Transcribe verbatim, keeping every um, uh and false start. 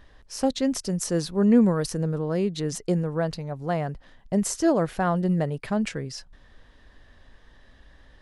Such instances were numerous in the Middle Ages in the renting of land, and still are found in many countries.